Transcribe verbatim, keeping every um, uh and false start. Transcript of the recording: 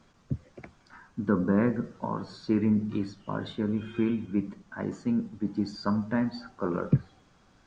The bag or syringe is partially filled with icing which is sometimes colored.